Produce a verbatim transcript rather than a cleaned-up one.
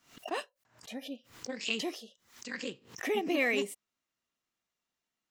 Turkey. Turkey. Turkey. Turkey. Cranberries.